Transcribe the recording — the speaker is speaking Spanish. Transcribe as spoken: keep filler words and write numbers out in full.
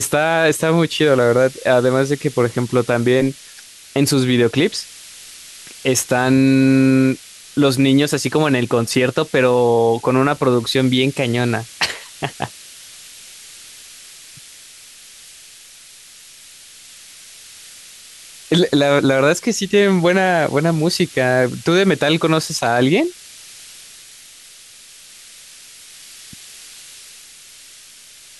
Está, está muy chido, la verdad. Además de que, por ejemplo, también en sus videoclips están los niños así como en el concierto, pero con una producción bien cañona. La, la verdad es que sí tienen buena, buena música. ¿Tú de metal conoces a alguien?